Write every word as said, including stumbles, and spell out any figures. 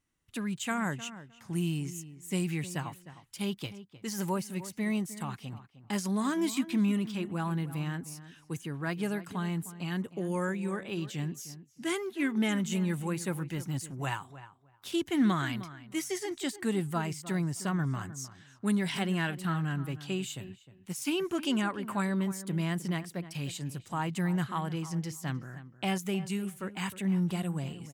To recharge, please save yourself. Take it. This is a voice of experience talking. As long as you communicate well in advance with your regular clients and or your agents, then you're managing your voiceover business well. Keep in mind, this isn't just good advice during the summer months when you're heading out of town on vacation. The same booking out requirements, demands, and expectations apply during the holidays in December as they do for afternoon getaways.